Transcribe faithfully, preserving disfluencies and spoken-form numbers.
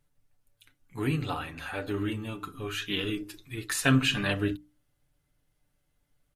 Green Line had to renegotiate the exemption every